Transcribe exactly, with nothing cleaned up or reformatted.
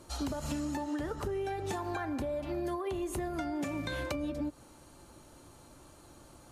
bập bùng lửa khuya trong màn đêm núi rừng nhịp